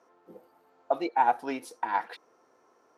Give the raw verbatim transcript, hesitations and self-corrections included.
of the athlete's action.